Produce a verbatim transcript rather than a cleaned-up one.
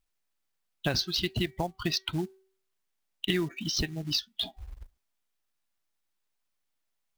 La société Banpresto est officiellement dissoute.